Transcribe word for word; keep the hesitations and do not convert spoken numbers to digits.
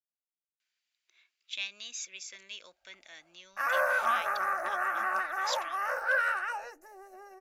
Janice recently opened a new deep-fried pork local restaurant.